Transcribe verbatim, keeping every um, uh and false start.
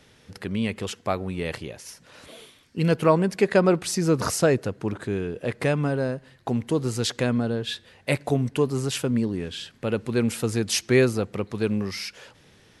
de caminho aqueles que pagam I R S. E naturalmente que a Câmara precisa de receita, porque a Câmara, como todas as câmaras, é como todas as famílias. Para podermos fazer despesa, para podermos